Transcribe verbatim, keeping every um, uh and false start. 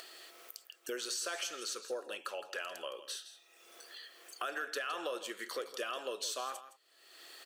there's a section in the support link called Downloads. Under Downloads, if you click Download Software,